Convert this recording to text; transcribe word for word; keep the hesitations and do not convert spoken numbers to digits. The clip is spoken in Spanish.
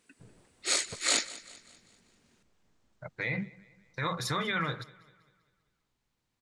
A ver, según, según yo, no-